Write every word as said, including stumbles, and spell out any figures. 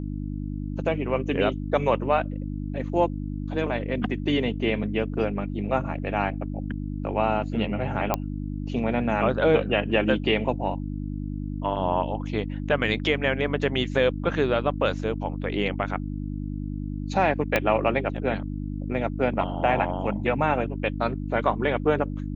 ถ้าจำผิดว่ามันจะมีเดี๋ยวกำหนดว่าไอ้พวกเขาเรียกอะไร entity ในเกมมันเยอะเกินบางทีมันก็หายไปได้ครับผมแต่ว่าส่วนใหญ่ไม่ค่อยหายหรอกทิ้งไว้นานๆเอออย่าอย่ารีเกมก็พออ๋อโอเคแต่หมายถึงเกมแนวนี้มันจะมีเซิร์ฟก็คือเราต้องเปิดเซิร์ฟของตัวเองป่ะครับใช่คุณเป็ดเราเราเล่นกับเพื่อนเล่นกับเพื่อนแบบได้หลายคนเยอะมากเลยคุณเป็ดตอนสมัยก่อนเล่นกับเพื่อน